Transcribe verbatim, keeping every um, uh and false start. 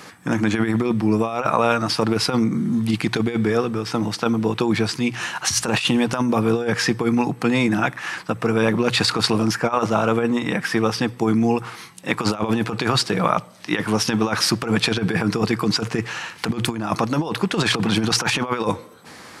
Jinak ne, že bych byl bulvár, ale na svatbě jsem díky tobě byl, byl jsem hostem, bylo to úžasný a strašně mě tam bavilo, jak si pojmul úplně jinak. Za prvé, jak byla československá, ale zároveň, jak si vlastně pojmul jako zábavně pro ty hosty. Jo? A jak vlastně byla super večeře během toho ty koncerty, to byl tvůj nápad, nebo odkud to zešlo, protože mě to strašně bavilo?